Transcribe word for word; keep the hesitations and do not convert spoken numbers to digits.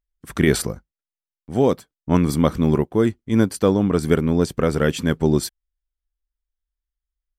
В кресло. «Вот», — он взмахнул рукой, и над столом развернулась прозрачная полусфера.